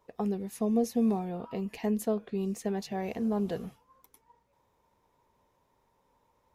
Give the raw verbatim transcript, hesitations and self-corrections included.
on the Reformers Memorial in Kensal Green Cemetery in London.